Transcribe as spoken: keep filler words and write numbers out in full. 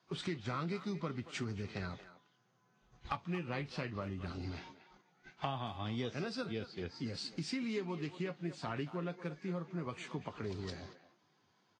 उसके जांघे के ऊपर भी चूहे देखें आप, अपने राइट साइड वाली जांघ में। हाँ हाँ हाँ यस है ना सर? Yes yes yes. इसीलिए वो देखिए अपनी साड़ी को अलग करती है और अपने वक्ष को पकड़े हुए है।